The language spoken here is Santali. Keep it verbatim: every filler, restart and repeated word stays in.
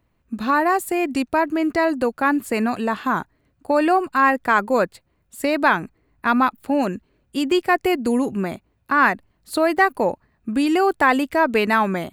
ᱵᱷᱟᱲᱟ ᱥᱮ ᱰᱤᱯᱟᱨᱴᱢᱮᱱᱴᱟᱞ ᱫᱚᱠᱟᱱ ᱥᱮᱱᱚᱜ ᱞᱟᱦᱟ ᱠᱚᱞᱚᱢ ᱟᱨ ᱠᱟᱜᱚᱡᱽ ᱥᱮ ᱵᱟᱝ ᱟᱢᱟᱜ ᱯᱷᱳᱱ ᱤᱫᱤ ᱠᱟᱛᱮ ᱫᱩᱲᱩᱵ ᱢᱮ ᱟᱨ ᱥᱚᱭᱫᱟ ᱠᱚ ᱵᱤᱞᱟᱹᱣ ᱛᱟᱹᱞᱤᱠᱟ ᱵᱮᱱᱟᱣ ᱢᱮ ᱾